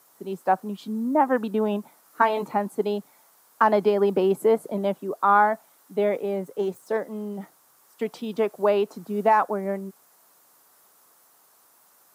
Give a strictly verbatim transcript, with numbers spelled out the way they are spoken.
intensity stuff, and you should never be doing high intensity on a daily basis. And if you are, there is a certain strategic way to do that where you're